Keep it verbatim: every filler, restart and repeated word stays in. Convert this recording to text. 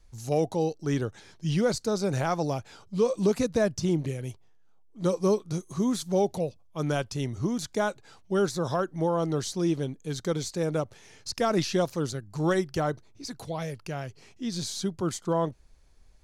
vocal leader. The U S doesn't have a lot. Look, look at that team, Danny. No, no, the, who's vocal on that team? Who's got, wears their heart more on their sleeve and is going to stand up? Scotty Scheffler's a great guy. He's a quiet guy. He's a super strong